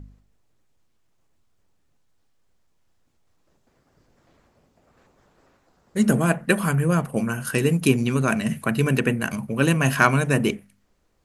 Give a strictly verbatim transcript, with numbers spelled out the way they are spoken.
เฮ้ยแต่ว่าด้วยความที่ว่าผมนะเคยเล่นเกมนี้มาก่อนเนี่ยก่อนที่มันจะเป็นหนังผมก็เล่น Minecraft มาตั้งแต่เด็ก